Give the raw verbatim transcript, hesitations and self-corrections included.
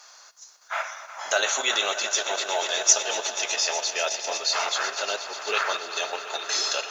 Dalle fughe di notizie continue sappiamo tutti che siamo spiati quando siamo su internet oppure quando usiamo il computer.